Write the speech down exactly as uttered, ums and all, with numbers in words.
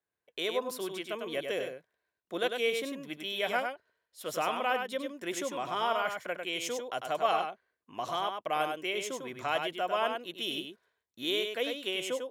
एवं सूचितं यत् पुलकेशिन् द्वितीयः स्वसाम्राज्यं त्रिषु महाराष्ट्रकेषु अथवा महाप्रान्तेषु विभाजितवान् इति एकैकेषु